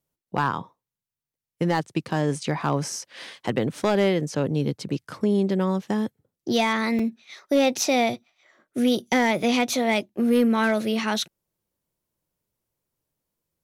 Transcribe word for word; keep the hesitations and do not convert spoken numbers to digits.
Wow. And that's because your house had been flooded and so it needed to be cleaned and all of that? Yeah, and we had to, re, uh, they had to like remodel the house.